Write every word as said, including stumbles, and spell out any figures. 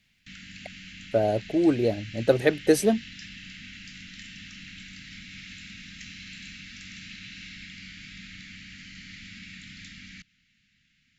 فكول يعني. انت بتحب تسلا؟